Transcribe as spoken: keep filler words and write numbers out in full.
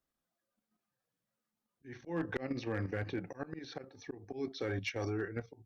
Before guns were invented, armies had to throw bullets at each other, and if a